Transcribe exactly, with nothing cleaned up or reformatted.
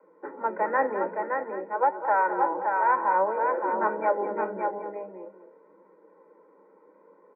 magana ane na batanu bahawe impamyabumenyi.